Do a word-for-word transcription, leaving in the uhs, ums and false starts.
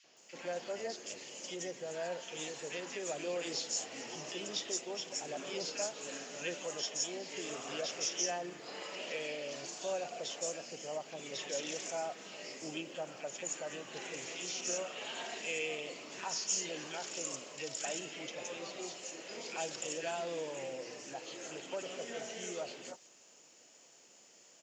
Declaratorias quiere declarar evidentemente valores intrínsecos a la fiesta, reconocimiento, identidad social. Eh, todas las personas que trabajan en la Ciudad Vieja ubican perfectamente este edificio. Eh, ha sido la imagen del país muchas veces, ha integrado las mejores perspectivas.